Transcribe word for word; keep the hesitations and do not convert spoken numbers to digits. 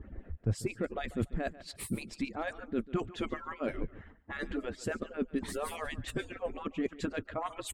The Secret Life of Pets meets the island of Doctor Moreau, and with a similar bizarre internal logic to the Cars